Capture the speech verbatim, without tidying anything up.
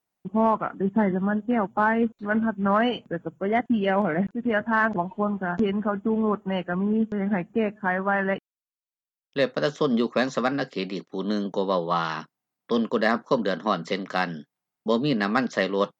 พ่อก็ได้ใส่น้ำมันแก้วไปมันหัดน้อยแต่ก็ประหยัดเที่ยวหั่นแหละเที่ยวทางบางคนก็เห็นเขาจูงรถแน่ก็มีเพิ่นให้แก้ไขไว้และและประชาชนอยู่แขวงสะวรรณเขตอีกผู้นึงก็เว้าว่าตนก็ได้รับความเดือดร้อนเช่นกันบ่มีน้ำมันใส่รถ